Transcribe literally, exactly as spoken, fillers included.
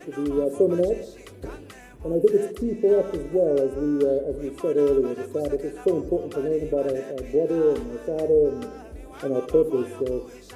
the uh, terminal. And I think it's key for us as well, as we uh, as we said earlier, the Sabbath is so important to learn about our, our brother and our father and, and our purpose. So